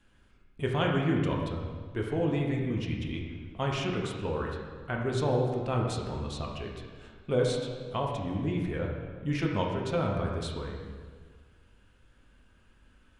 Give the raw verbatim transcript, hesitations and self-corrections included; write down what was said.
If I were you, Doctor, before leaving Ujiji, I should explore it and resolve the doubts upon the subject, lest, after you leave here, you should not return by this way.